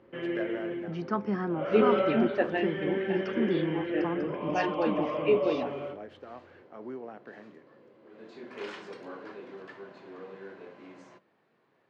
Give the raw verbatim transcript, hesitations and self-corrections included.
Du tempérament fort et de courte vie, il trompe des mots tendres et surtout de flèches.